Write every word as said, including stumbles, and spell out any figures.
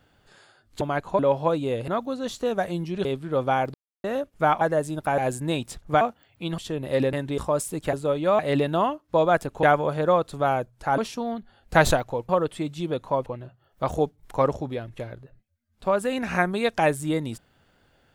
کمک های اینا گذاشته و اینجوری ایوری رو ورداشته و بعد از این قضیه از نیت و این الن هنری خواسته که زایا النا بابت جواهرات و طلاشون تشکر ها رو توی جیب کار کنه و خب کار خوبی هم کرده. تازه این همه قضیه نیست.